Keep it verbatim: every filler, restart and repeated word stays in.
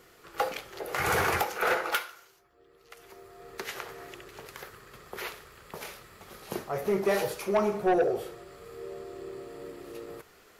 I think that was twenty pulls.